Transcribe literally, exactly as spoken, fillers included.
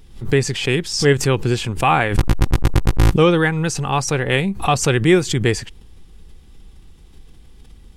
Basic shapes, Wavetail position five. Lower the randomness on oscillator A. Oscillator B, let's do basic